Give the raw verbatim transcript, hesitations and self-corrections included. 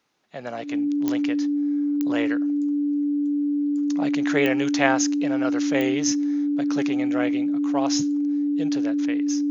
and then I can link it later. I can create a new task in another phase by clicking and dragging across into that phase.